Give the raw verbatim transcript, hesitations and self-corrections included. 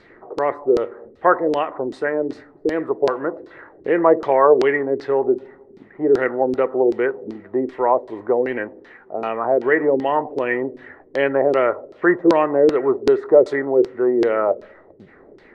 across the parking lot from Sam's, Sam's apartment in my car, waiting until the heater had warmed up a little bit and the defrost was going, and um, I had Radio Mom playing, and they had a preacher on there that was discussing with the uh,